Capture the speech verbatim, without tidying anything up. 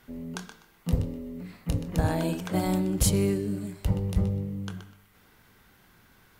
like them too.